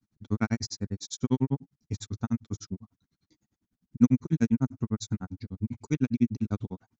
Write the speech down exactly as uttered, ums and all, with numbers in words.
dovrà essere solo e soltanto sua, non quella di un altro personaggio, né quella di, dell'autore.